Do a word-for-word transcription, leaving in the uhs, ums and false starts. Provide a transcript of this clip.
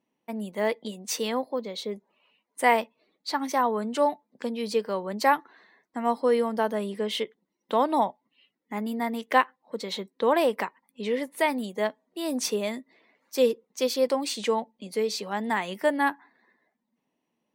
在你的眼前或者是在上下文中，根据这个文章，那么会用到的一个是どの何々が或者是どれが，也就是在你的面前这这些东西中，你最喜欢哪一个呢？